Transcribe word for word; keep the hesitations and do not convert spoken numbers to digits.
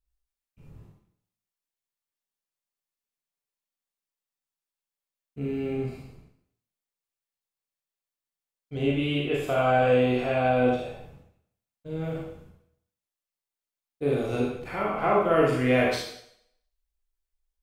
Hmm. Maybe if I had... Uh, yeah, the, how, how guards react